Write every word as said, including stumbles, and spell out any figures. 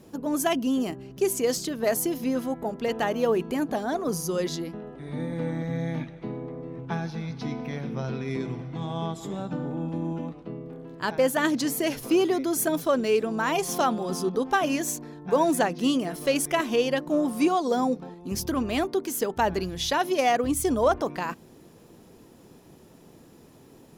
Gonzaguinha, que se estivesse vivo, completaria oitenta anos hoje. É, a gente quer valer o nosso amor. Apesar de ser filho do sanfoneiro mais famoso do país, Gonzaguinha fez carreira com o violão, instrumento que seu padrinho Xavier o ensinou a tocar.